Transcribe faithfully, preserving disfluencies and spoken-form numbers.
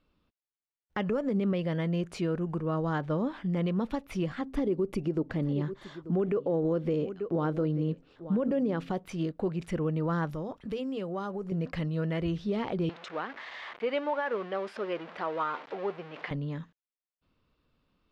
Andũ othe nĩ maigananĩtio rungu rwa watho na nĩ mabatie hatarĩ gũtigithũkania mũndũ o wothe watho-inĩ. Mũndũ nĩ abatie kũgitĩrwo nĩ watho thĩinĩ wa gũthinĩkanio na rĩhia rĩa itua rĩrĩ mũgarũ na ũcogerita wa gũthinĩkania.